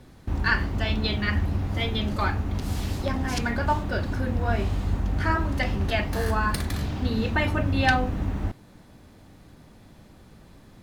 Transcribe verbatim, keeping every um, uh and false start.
อ่ะใจเย็นนะใจเย็นก่อนยังไงมันก็ต้องเกิดขึ้นเว้ยถ้ามึงจะเห็นแก่ตัวหนีไปคนเดียว